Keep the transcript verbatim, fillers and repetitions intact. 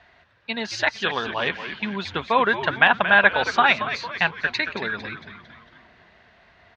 In his secular life, he was devoted to mathematical science, and particularly